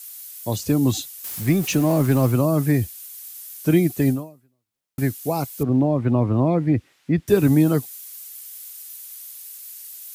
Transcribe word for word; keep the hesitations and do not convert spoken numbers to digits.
Nós temos vinte e nove noventa e nove, trinta e nove, quatro nove nove nove e termina com